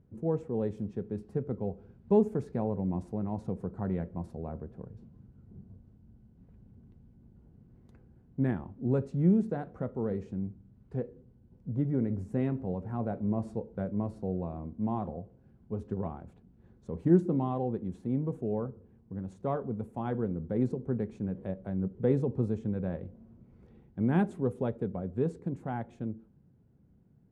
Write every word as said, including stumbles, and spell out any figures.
force relationship is typical both for skeletal muscle and also for cardiac muscle laboratories. Now, let's use that preparation to give you an example of how that muscle, that muscle uh, model was derived. So here's the model that you've seen before. We're going to start with the fiber in the basal prediction at A, in the basal position at A. And that's reflected by this contraction